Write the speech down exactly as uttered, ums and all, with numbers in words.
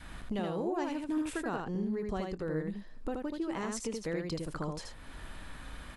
"No, I have not forgotten," replied the bird, "but what you ask is very difficult."